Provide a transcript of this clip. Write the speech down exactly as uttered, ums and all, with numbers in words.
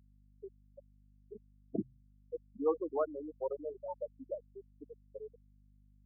He also won many foreigner awards at the